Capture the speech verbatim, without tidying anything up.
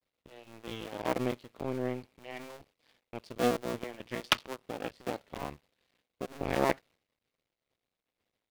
in the uh, How to Make Your Coin Ring manual. That's available again at jasons work dot etsy dot com. But anyway, like